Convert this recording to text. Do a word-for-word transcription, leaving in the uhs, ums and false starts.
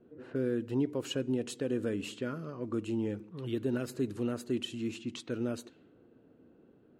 W dni powszednie cztery wejścia o godzinie jedenastej, dwunastej trzydzieści, czternastej